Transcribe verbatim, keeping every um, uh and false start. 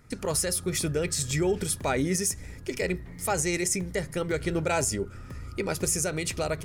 esse processo com estudantes de outros países que querem fazer esse intercâmbio aqui no Brasil. E mais precisamente, claro,